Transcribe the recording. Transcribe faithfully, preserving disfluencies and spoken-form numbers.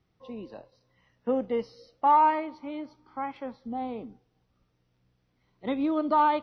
Jesus, who despise his precious name. And if you and I